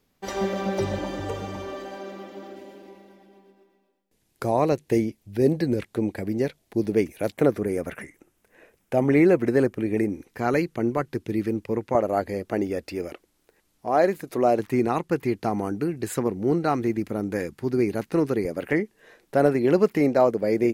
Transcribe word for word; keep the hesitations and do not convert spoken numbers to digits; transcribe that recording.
காலத்தை வென்று நிற்கும் கவிஞர் புதுவை ரத்னதுரை அவர்கள். தமிழீழ விடுதலை புலிகளின் கலை பண்பாட்டு பிரிவின் பொறுப்பாளராக பணியாற்றியவர். ஆயிரத்தி தொள்ளாயிரத்தி நாற்பத்தி எட்டாம் ஆண்டு டிசம்பர் மூன்றாம் தேதி பிறந்த புதுவை ரத்னதுரை அவர்கள் தனது எழுபத்தி ஐந்தாவது வயதை